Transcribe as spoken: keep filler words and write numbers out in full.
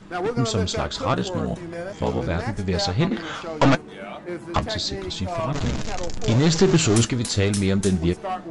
som en slags rettesnor for, hvor verden bevæger sig hen, og man fremtidssikrer sin forretning. I næste episode skal vi tale mere om den virkelighed.